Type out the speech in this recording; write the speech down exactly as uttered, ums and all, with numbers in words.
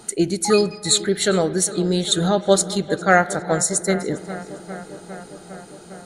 a detailed description of this image to help us keep the character consistent in